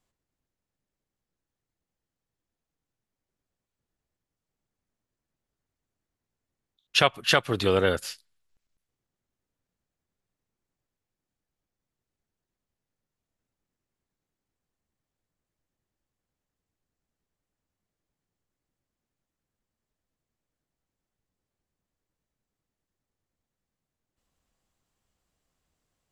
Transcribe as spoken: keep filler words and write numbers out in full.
Chop, chopper diyorlar, evet.